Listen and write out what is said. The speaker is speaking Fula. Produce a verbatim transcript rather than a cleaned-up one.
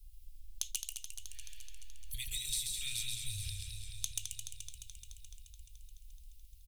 miɗo sutura